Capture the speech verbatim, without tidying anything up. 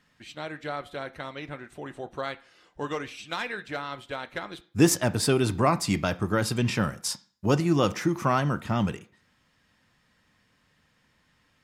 Schneider Jobs dot com, eight hundred forty-four Pride, or go to Schneider Jobs dot com. This episode is brought to you by Progressive Insurance. Whether you love true crime or comedy,